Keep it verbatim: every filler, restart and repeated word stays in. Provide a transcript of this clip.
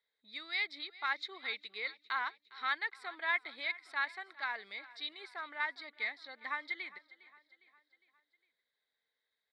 Yuezhi पाछू हटि गेल आ हानक सम्राट हेक शासनकाल में चीनी साम्राज्य के श्रद्धांजलि